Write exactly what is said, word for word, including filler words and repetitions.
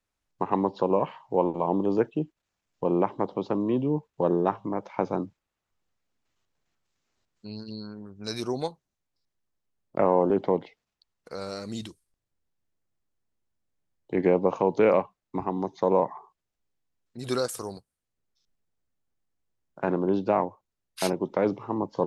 محمد صلاح ولا عمرو زكي ولا أحمد حسام ميدو ولا أحمد حسن؟ مم، نادي روما. أه الإيطالي. آه ميدو. إجابة خاطئة، محمد صلاح. ميدو لعب في روما. أنا ماليش دعوة، أنا كنت عايز محمد صلاح.